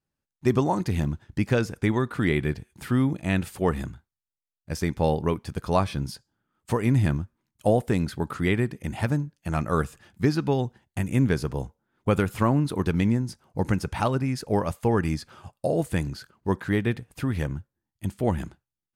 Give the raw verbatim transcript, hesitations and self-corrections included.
They belong to him because they were created through and for him. As Saint Paul wrote to the Colossians, "For in him all things were created in heaven and on earth, visible and invisible, whether thrones or dominions or principalities or authorities, all things were created through him and for him."